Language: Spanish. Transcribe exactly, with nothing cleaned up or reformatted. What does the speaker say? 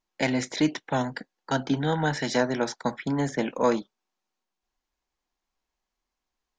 El street punk continuó más allá de los confines del Oi!